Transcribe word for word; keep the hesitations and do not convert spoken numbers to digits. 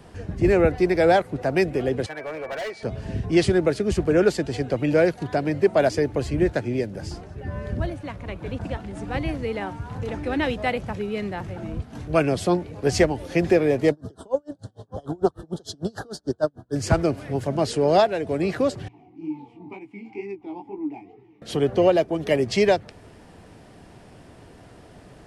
Tiene, tiene que haber justamente la inversión económica para eso. Y es una inversión que superó los setecientos mil dólares justamente para hacer posible estas viviendas. ¿Cuáles son las características principales de, la, de los que van a habitar estas viviendas de Medellín? Bueno, son, decíamos, gente relativamente joven, algunos con muchos hijos que están pensando en conformar su hogar con hijos, y un perfil que es de trabajo rural, sobre todo la cuenca lechera.